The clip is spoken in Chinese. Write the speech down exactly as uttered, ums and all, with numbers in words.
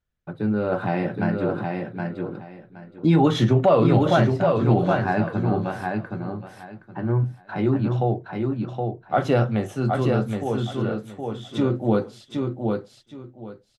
真的还蛮久的，还蛮久的。因为我始终抱有一种幻想，就是我们还可能，我们还可能还能还有以后，还有以后。而且每次做的错事，就我就我就我。